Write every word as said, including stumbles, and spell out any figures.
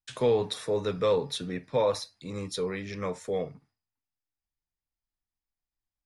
This called for the bill to be passed in its original form.